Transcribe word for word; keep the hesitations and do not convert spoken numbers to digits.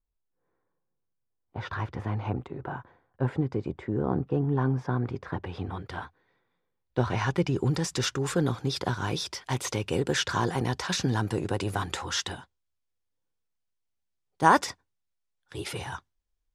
Er streifte sein Hemd über, öffnete die Tür und ging langsam die Treppe hinunter. Doch er hatte die unterste Stufe noch nicht erreicht, als der gelbe Strahl einer Taschenlampe über die Wand huschte. »Dad?« rief er.